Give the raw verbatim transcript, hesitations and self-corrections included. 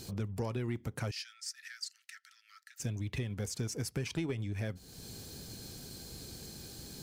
the broader repercussions it has on capital markets and retail investors, especially when you have